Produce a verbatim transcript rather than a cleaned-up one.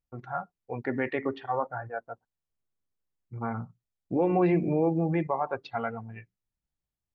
था, उनके बेटे को छावा कहा जाता था। हाँ, वो मुझे वो मूवी बहुत अच्छा लगा मुझे।